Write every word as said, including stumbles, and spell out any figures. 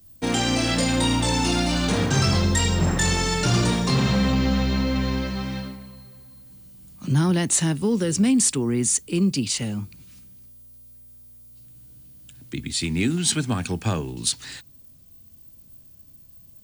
Now let's have all those main stories in detail. B B C News with Michael Poles.